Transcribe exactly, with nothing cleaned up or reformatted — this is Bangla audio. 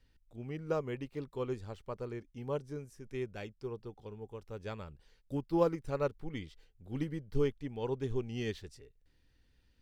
কুমিল্লা মেডিকেল কলেজ হাসপাতালের ইমার্জেন্সিতে দায়িত্বরত কর্মকর্তা জানান, কোতোয়ালী থানার পুলিশ গুলিবিদ্ধ একটি মরদেহ নিয়ে এসেছে।